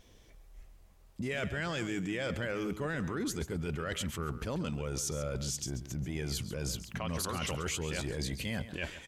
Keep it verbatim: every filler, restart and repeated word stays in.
Yeah, apparently, the, the yeah, apparently, according to Bruce, the, the direction for Pillman was uh, just to, to be as as controversial most controversial as, yeah. you, as you can. Yeah.